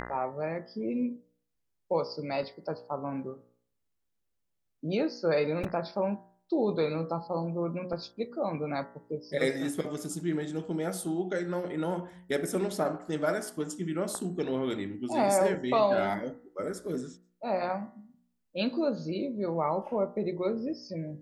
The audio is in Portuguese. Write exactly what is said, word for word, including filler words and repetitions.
pensava é que, pô, se o médico tá te falando isso, ele não tá te falando tudo, ele não tá falando, não tá te explicando, né? Porque se é, ele você... diz pra você simplesmente não comer açúcar e, não, e, não, e a pessoa não sabe que tem várias coisas que viram açúcar no organismo, inclusive é, cerveja, álcool, várias coisas. É, inclusive o álcool é perigosíssimo.